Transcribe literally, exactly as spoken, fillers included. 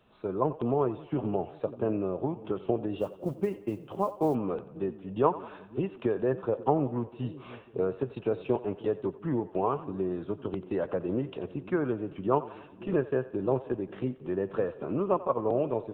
Lentement et sûrement, certaines routes sont déjà coupées et trois hommes d'étudiants risquent d'être engloutis. Euh, cette situation inquiète au plus haut point les autorités académiques ainsi que les étudiants qui ne cessent de lancer des cris de détresse. Nous en parlons dans ce